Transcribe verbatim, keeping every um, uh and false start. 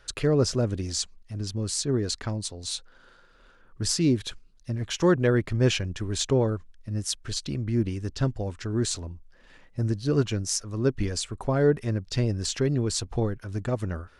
his careless levities, and his most serious counsels, received an extraordinary commission to restore in its pristine beauty the Temple of Jerusalem, and the diligence of Alypius required and obtained the strenuous support of the governor